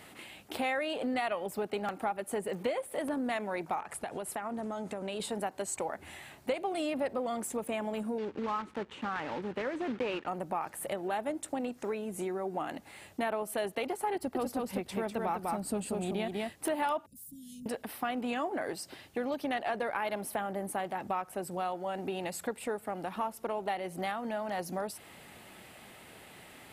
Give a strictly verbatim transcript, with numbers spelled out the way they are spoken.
Carrie Nettles with the nonprofit says this is a memory box that was found among donations at the store. They believe it belongs to a family who lost a child. There is a date on the box, eleven twenty-three oh one. Nettles says they decided to post, to post a picture, picture of the box, of the box on social, social media, media to help find, find the owners. You're looking at other items found inside that box as well, one being a scripture from the hospital that is now known as Mercy.